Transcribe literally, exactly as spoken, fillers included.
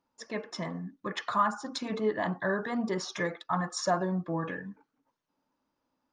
Skipton, which constituted an urban district on its southern border.